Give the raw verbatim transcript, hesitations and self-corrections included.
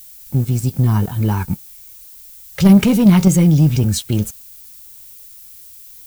wie Signalanlagen. Klein Kevin hatte sein Lieblingsspiel.